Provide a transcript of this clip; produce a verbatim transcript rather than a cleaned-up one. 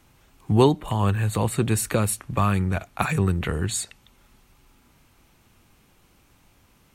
Wilpon has also discussed buying the Islanders.